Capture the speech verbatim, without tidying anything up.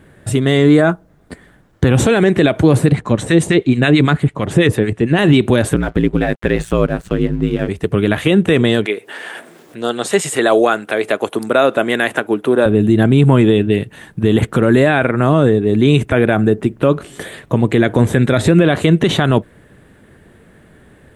y media, pero solamente la pudo hacer Scorsese y nadie más que Scorsese, ¿viste? Nadie puede hacer una película de tres horas hoy en día, ¿viste? Porque la gente medio que no, no sé si se la aguanta, ¿viste? Acostumbrado también a esta cultura del dinamismo y de, de, del scrollear, ¿no? De, del Instagram, de TikTok, como que la concentración de la gente ya no